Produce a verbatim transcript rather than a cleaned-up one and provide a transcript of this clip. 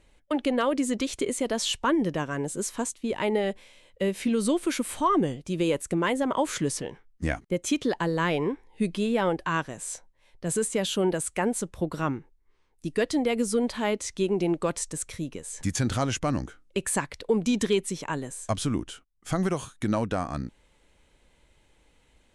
Und genau diese Dichte ist ja das Spannende daran. Es ist fast wie eine äh, philosophische Formel, die wir jetzt gemeinsam aufschlüsseln. Ja. Der Titel allein, Hygeia und Ares, das ist ja schon das ganze Programm. Die Göttin der Gesundheit gegen den Gott des Krieges. Die zentrale Spannung. Exakt, um die dreht sich alles. Absolut. Fangen wir doch genau da an.